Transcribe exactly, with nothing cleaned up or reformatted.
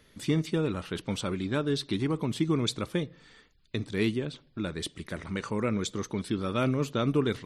Ciencia de las responsabilidades que lleva consigo nuestra fe, entre ellas la de explicarla mejor a nuestros conciudadanos dándoles